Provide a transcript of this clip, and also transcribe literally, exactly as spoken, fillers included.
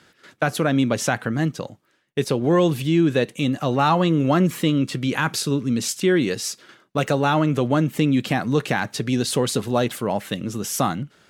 That's what I mean by sacramental. It's a worldview that in allowing one thing to be absolutely mysterious, like allowing the one thing you can't look at to be the source of light for all things, the sun,